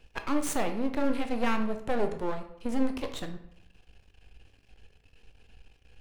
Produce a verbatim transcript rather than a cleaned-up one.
I say, you go and have a yarn with Billy the boy. He's in the kitchen.